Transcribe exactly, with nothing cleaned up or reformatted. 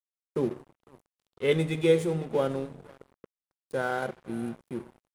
Two. એની જગ્યાએ શું મૂકવાનું? ચાર પી ક્યુ.